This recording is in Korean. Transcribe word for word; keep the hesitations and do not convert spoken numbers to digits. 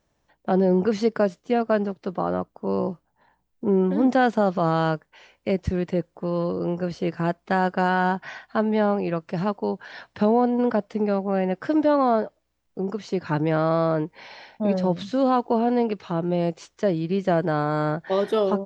나는 응급실까지 뛰어간 적도 많았고, 음, 응. 혼자서 막 애 둘 데리고 응급실 갔다가 한 명 이렇게 하고 병원 같은 경우에는 큰 병원 응급실 가면 이 어, 접수하고 하는 게 밤에 진짜 일이잖아. 맞아.